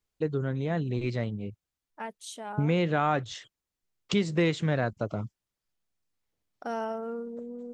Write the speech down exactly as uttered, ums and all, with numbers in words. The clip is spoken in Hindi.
ले दुल्हनिया ले जाएंगे अच्छा। में राज किस देश में रहता था?